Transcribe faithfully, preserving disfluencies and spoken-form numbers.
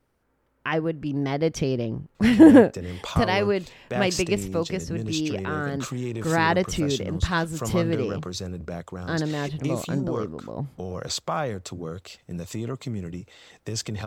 I would be meditating. That I would, my biggest focus would be on gratitude and positivity, unimaginable, unbelievable. Or aspire to work in the theater community, this can help.